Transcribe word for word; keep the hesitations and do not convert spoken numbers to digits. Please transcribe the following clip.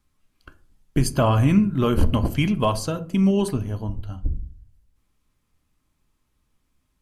Bis dahin läuft noch viel Wasser die Mosel herunter.